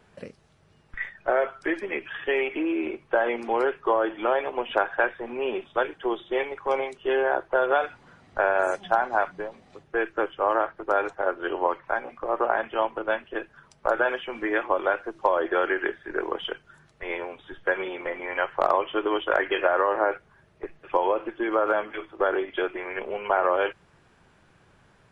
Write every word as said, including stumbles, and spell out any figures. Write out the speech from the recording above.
ببینید خیلی در این مورد گایدلاین مشخصی نیست، ولی توصیه میکنیم که حداقل چند هفته سه تا چهار هفته بعد تزریق واکسن این کار رو انجام بدن که بدنشون به یه حالت پایداری رسیده باشه، اون سیستم ایمنی اینا فعال شده باشه. اگه قرار هست اتفاقاتی توی بدن بیفته برای ایجاد ایمنی، اون مراحل